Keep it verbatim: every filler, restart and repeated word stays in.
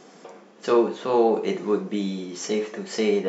So, so it would be safe to say